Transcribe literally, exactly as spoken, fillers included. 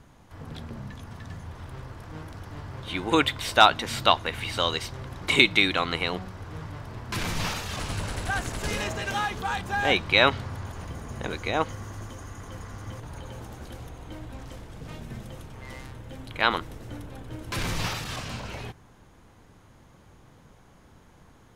You would start to stop if you saw this dude on the hill. There you go. There we go. Come on.